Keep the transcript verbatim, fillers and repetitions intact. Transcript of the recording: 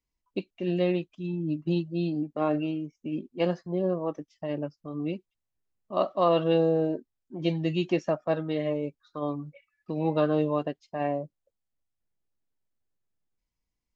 एक लड़की भीगी भागी सी, ये वाला सुनिए ना, बहुत अच्छा है ये वाला सॉन्ग भी। और, और जिंदगी के सफर में है एक सॉन्ग, तो वो गाना भी बहुत अच्छा है।